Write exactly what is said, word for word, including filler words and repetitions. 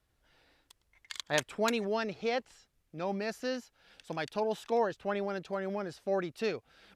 I have twenty-one hits, no misses. So my total score is twenty-one and twenty-one is forty-two.